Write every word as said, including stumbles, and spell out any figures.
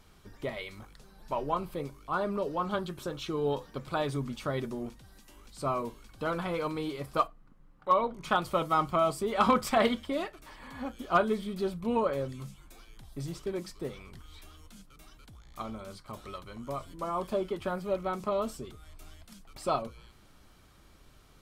game. But one thing, I am not one hundred percent sure the players will be tradable. So don't hate on me if the... Oh, transferred Van Persie. I'll take it. I literally just bought him. Is he still extinct? Oh no, there's a couple of him. But, but I'll take it, transferred Van Persie. So...